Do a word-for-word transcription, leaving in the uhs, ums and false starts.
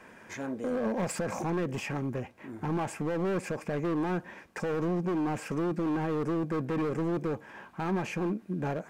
آثارخانه دوشنبه. اما اسباب ساختگی من تارود و مسرود و نیرود و دلرود و همشون در